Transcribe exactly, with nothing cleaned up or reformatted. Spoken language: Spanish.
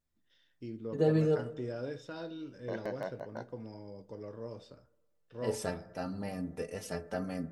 Y lo- por la Debido, cantidad de sal, el agua se pone como color rosa, roja. exactamente, exactamente.